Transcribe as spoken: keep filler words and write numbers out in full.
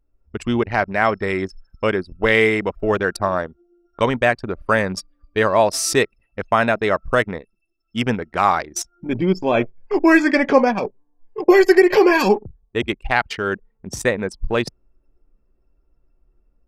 which we would have nowadays, but is way before their time. Going back to the friends, they are all sick and find out they are pregnant. Even the guys. The dude's like, where's it gonna come out? Where's it gonna come out? They get captured and set in this place